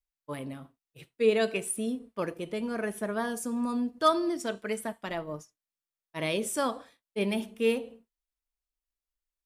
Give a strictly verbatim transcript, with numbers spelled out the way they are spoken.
Bueno, espero que sí, porque tengo reservadas un montón de sorpresas para vos. Para eso tenés que